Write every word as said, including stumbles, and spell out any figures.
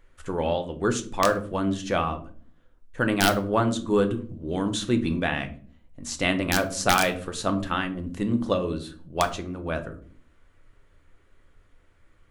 After all, the worst part of one's job, turning out of one's good, warm sleeping bag, and standing outside for some time in thin clothes, watching the weather.